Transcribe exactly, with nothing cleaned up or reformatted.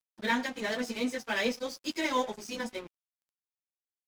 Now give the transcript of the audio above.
gran cantidad de residencias para estos y creó oficinas de